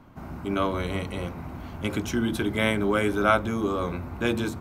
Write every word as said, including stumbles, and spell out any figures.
you know, and, and, and contribute to the game the ways that I do. Um, they just